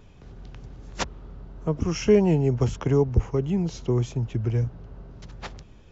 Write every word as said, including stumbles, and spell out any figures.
обрушение небоскребов одиннадцатого сентября